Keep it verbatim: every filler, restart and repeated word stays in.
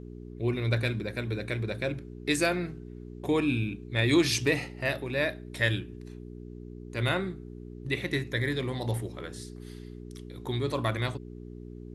وقول انه ده كلب ده كلب ده كلب ده كلب. اذا كل ما يشبه هؤلاء كلب. تمام؟ دي حته التجريد اللي هم ضافوها. بس الكمبيوتر بعد ما ياخد